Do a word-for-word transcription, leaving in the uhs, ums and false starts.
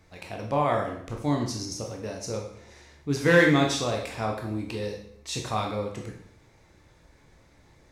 like had a bar and performances and stuff like that. So it was very much like, how can we get Chicago to